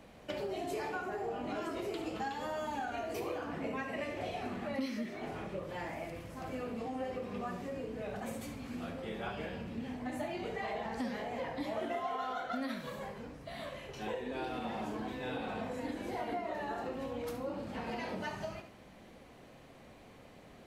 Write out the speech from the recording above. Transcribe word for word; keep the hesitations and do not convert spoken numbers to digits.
Okey dah kan? Saya pun tak ada. Adalah minat.